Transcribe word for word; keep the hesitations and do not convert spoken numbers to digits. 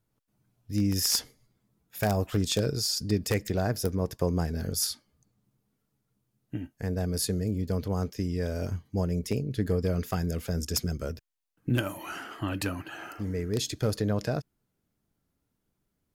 These foul creatures did take the lives of multiple miners. Hmm. And I'm assuming you don't want the uh, morning team to go there and find their friends dismembered. No, I don't. You may wish to post a note out.